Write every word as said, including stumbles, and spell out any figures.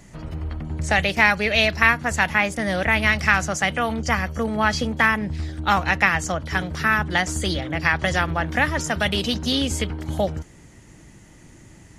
สวัสดีค่ะ วิว เอ ภาคภาษาไทยเสนอรายงานข่าวสดสายตรงจากกรุงวอชิงตันออกอากาศสดทั้งภาพและเสียงนะคะประจำวันพฤหัสบดีที่ยี่สิบหก